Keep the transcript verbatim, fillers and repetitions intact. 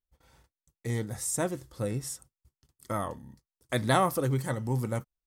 In seventh place, um, and now I feel like we're kind of moving up